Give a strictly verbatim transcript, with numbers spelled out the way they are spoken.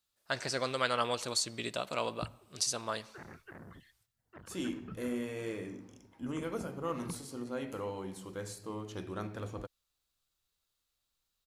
Anche secondo me non ha molte possibilità, però vabbè, non si sa mai. Sì, e l'unica cosa però, non so se lo sai, però il suo testo, cioè durante la sua